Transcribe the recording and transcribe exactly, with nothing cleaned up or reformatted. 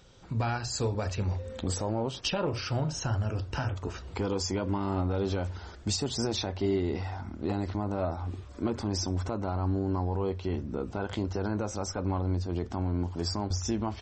با صحبت ما سلام باش. چرا شون صحنه رو ترک گفت؟ که راستی گپ من در اینجا بیشتر چیزای شکی یعنی که من دا میتونستم گفته در همون نوارایی که در طریق اینترنت دسترس کرد مردم پروژکت همون مخلصام استیو